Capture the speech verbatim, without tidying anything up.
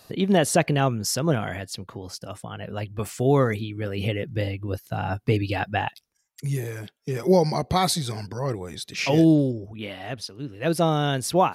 Even that second album, Seminar, had some cool stuff on it, like before he really hit it big with uh, Baby Got Back. Yeah, yeah. Well, my Posse's on Broadway is the shit. Oh, yeah, absolutely. That was on SWAT.